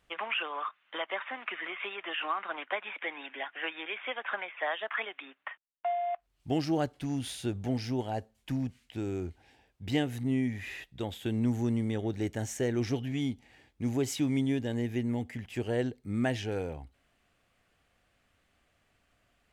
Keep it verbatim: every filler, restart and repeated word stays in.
Bonjour, la personne que vous essayez de joindre n'est pas disponible. Veuillez laisser votre message après le bip. Bonjour à tous, bonjour à toutes, euh, bienvenue dans ce nouveau numéro de l'Étincelle. Aujourd'hui, nous voici au milieu d'un événement culturel majeur.